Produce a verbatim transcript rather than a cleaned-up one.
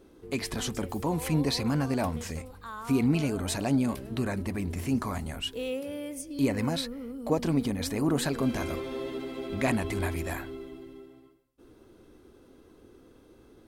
Extra Supercupón fin de semana de la ONCE. cien mil euros al año durante veinticinco años. Y además, cuatro millones de euros al contado. Gánate una vida.